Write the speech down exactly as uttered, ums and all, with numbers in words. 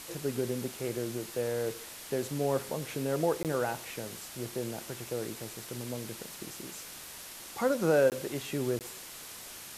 relatively good indicators that there, there's more function, there are more interactions within that particular ecosystem among different species. Part of the, the issue with